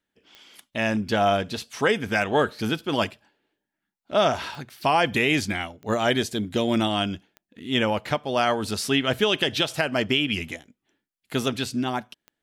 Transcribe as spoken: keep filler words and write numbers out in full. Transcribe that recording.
and uh, just pray that that works. Because it's been like, uh, like five days now where I just am going on, you know, a couple hours of sleep. I feel like I just had my baby again because I'm just not